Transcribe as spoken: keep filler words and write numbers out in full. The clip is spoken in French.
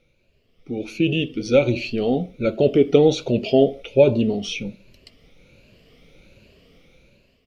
Pour Philippe Zarifian, la compétence comprend trois dimensions.